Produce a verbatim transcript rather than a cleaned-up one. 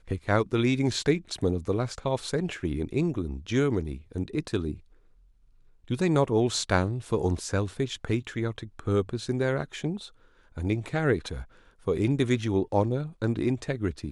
Pick out the leading statesmen of the last half-century in England, Germany, and Italy. Do they not all stand for unselfish, patriotic purpose in their actions, and in character for individual honour and integrity?